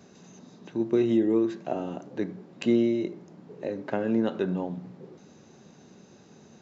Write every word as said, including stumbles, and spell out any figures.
superheroes are the gay and currently not the norm